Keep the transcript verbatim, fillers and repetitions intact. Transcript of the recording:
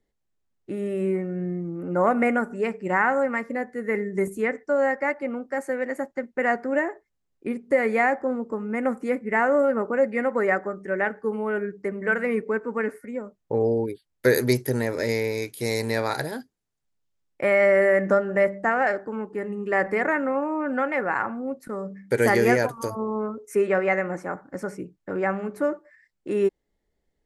Y mm, no, menos diez grados, imagínate del desierto de acá que nunca se ven esas temperaturas, irte allá como con menos diez grados, y me acuerdo que yo no podía controlar como el temblor de mi cuerpo por el frío. Uy, Pe- ¿viste neva- eh, que nevara? Eh, en donde estaba, como que en Inglaterra no, no nevaba mucho, Pero salía llovía harto. como, sí, llovía demasiado, eso sí, llovía mucho.